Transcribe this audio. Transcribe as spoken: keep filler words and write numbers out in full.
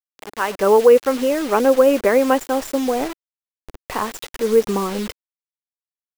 If I go away from here, run away, bury myself somewhere? Passed through his mind.